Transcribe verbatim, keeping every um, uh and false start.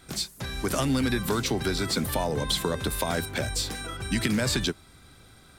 with unlimited virtual visits and follow-ups for up to five pets. You can message a